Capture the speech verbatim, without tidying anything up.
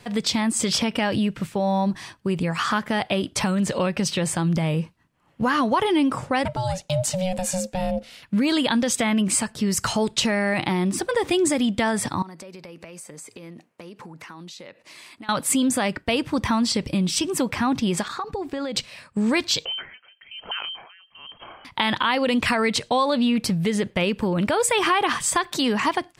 have the chance to check out you perform with your Haka Eight Tones Orchestra someday. Wow, what an incredible interview this has been. Really understanding Sakyu's culture and some of the things that he does on a day-to-day basis in Beipu Township. Now, it seems like Beipu Township in Hsinchu County is a humble village rich. And I would encourage all of you to visit Beipu and go say hi to Sakyu. Have a